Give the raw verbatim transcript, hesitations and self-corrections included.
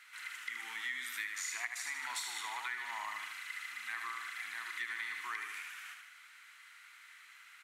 You will use the exact same muscles all day long, never, never give any a break.